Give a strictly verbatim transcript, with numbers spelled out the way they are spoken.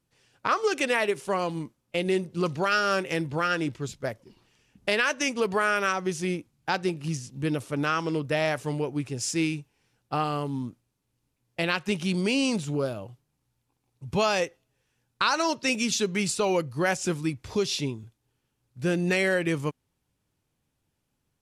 I'm looking at it from and then LeBron and Bronny perspective. And I think LeBron, obviously, I think he's been a phenomenal dad from what we can see. Um, and I think he means well. But I don't think he should be so aggressively pushing the narrative of